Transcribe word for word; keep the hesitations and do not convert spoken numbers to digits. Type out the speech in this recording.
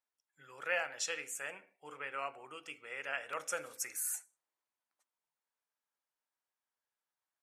Lurrean eseri zen, ur beroa burutik behera erortzen utziz.